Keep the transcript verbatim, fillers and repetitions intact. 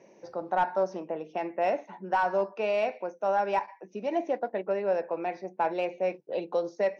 los contratos inteligentes, dado que, pues todavía, si bien es cierto que el Código de Comercio establece el concepto